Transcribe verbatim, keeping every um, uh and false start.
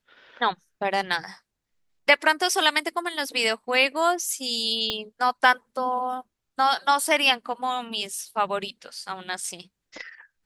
No, para nada. De pronto solamente como en los videojuegos y no tanto, no, no serían como mis favoritos, aún así.